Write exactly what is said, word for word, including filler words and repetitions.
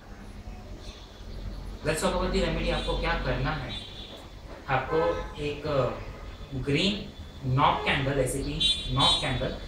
Let's talk about the remedy. आपको क्या करना है, आपको एक ग्रीन नॉक कैंडल, ऐसे कि नॉक कैंडल